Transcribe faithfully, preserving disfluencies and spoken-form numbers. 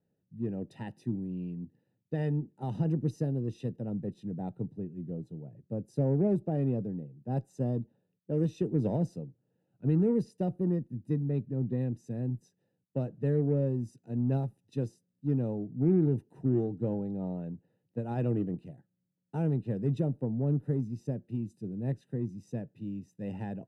you know, Tatooine, then one hundred percent of the shit that I'm bitching about completely goes away. But so Arose by any other name. That said, yo, this shit was awesome. I mean, there was stuff in it that didn't make no damn sense, but there was enough just, you know, rule of cool going on that I don't even care. I don't even care. They jumped from one crazy set piece to the next crazy set piece. They had